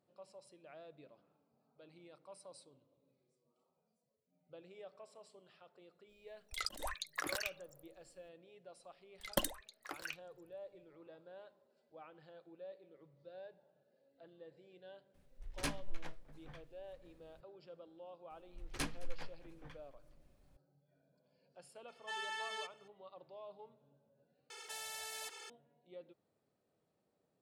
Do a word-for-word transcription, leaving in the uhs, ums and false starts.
قصص العابرة، بل هي قصص بل هي قصص حقيقية وردت بأسانيد صحيحة عن هؤلاء العلماء وعن هؤلاء العباد الذين قاموا بأداء ما أوجب الله عليهم في هذا الشهر المبارك. السلف رضي الله عنهم وأرضاهم يدعون